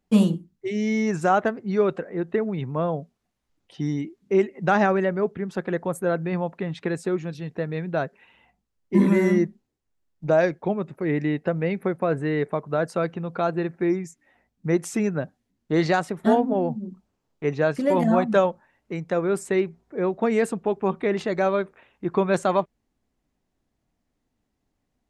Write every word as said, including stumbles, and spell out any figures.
Sim. Exatamente. E outra, eu tenho um irmão que ele, na real, ele é meu primo, só que ele é considerado meu irmão porque a gente cresceu junto, a gente tem a mesma idade. Ele, Uhum. da, como tu foi, ele também foi fazer faculdade, só que no caso ele fez medicina. Ele já se Ah, formou. Ele já que se formou, legal. então, então eu sei, eu conheço um pouco porque ele chegava e conversava.